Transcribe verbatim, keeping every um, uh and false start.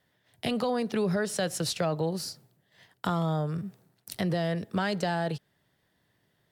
and going through her sets of struggles. Um, and then my dad,